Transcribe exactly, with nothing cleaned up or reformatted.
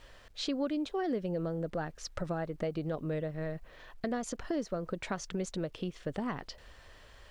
She would enjoy living among the blacks, provided they did not murder her, and I suppose one could trust Mister Macheath for that.